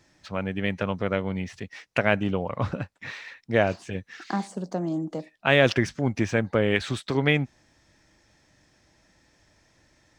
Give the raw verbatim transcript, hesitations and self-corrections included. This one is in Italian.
insomma, ne diventano protagonisti tra di loro. Grazie. Assolutamente. Hai altri spunti sempre su strumenti